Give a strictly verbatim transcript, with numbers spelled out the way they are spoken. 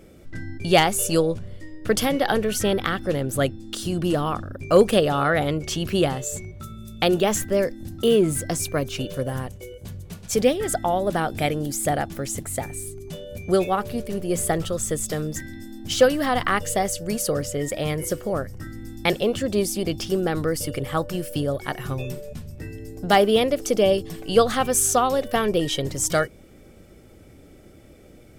Yes, you'll pretend to understand acronyms like Q B R, O K R, and T P S. And yes, there is a spreadsheet for that. Today is all about getting you set up for success. We'll walk you through the essential systems, show you how to access resources and support, and introduce you to team members who can help you feel at home. By the end of today, you'll have a solid foundation to start